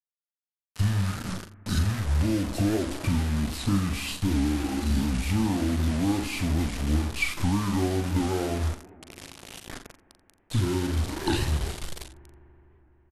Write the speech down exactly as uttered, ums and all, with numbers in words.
Woke up to face the, the zero, and the rest of us went straight on down. And